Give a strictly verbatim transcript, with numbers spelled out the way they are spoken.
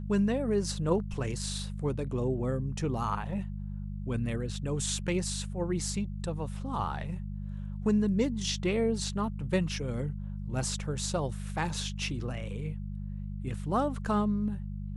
When there is no place for the glowworm to lie, when there is no space for receipt of a fly, when the midge dares not venture, lest herself fast she lay, if love come,